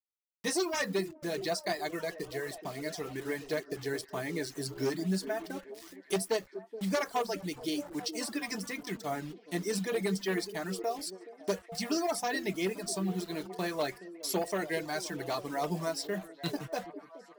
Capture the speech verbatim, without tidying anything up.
This is why the, the Jeskai aggro deck that Jerry's playing against, or the mid-range deck that Jerry's playing is, is good in this matchup. It's that you've got a card like Negate, which is good against Dig Through Time, and is good against Jerry's counterspells, but do you really want to side in Negate against someone who's going to play like Soulfire Grandmaster and a Goblin Rabble Master?